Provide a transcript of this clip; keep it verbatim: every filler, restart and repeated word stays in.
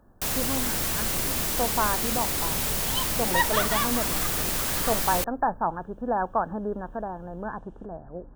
ที่ให้หาโซฟาที่บอกไปส่งเรฟเฟอเรนซ์ได้ให้หมดส่งไปตั้งแต่สองอาทิตย์ที่แล้วก่อนให้บีบนักแสดงในเมื่ออาทิตย์ที่แล้ว